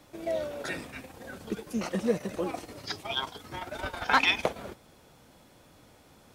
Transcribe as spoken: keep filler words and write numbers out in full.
Petit, elle est à ta